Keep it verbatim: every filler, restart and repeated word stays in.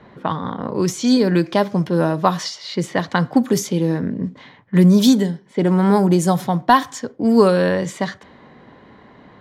Enfin, aussi, le cap qu'on peut avoir chez certains couples, c'est le, le nid vide. C'est le moment où les enfants partent, où euh, certains